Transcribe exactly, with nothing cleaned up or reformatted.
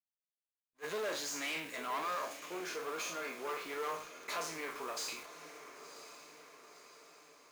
The village is named in honor of Polish Revolutionary War hero Kazimierz Pulaski.